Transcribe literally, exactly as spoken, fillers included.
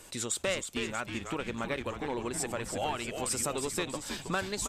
sospetti, addirittura che magari qualcuno lo volesse fare fuori, che fosse stato costretto, ma nessuno